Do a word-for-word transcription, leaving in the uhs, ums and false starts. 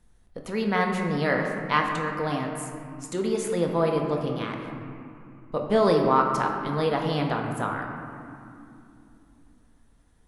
The three men from the earth, after a glance, studiously avoided looking at him. But Billy walked up and laid a hand on his arm.